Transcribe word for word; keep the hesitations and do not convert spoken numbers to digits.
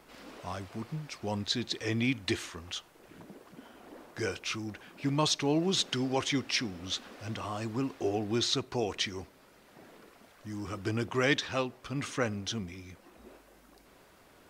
I wouldn't want it any different. Gertrude, you must always do what you choose, and I will always support you. You have been a great help and friend to me.